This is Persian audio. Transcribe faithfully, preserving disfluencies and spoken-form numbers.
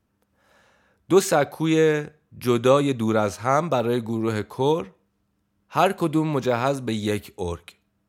دو سکوی جدای دور از هم برای گروه کور، هر کدوم مجهز به یک ارگ.